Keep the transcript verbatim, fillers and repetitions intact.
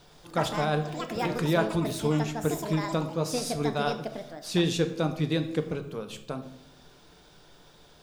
cá estar e criar condições para que, portanto, a acessibilidade seja, portanto, idêntica para todos. Portanto,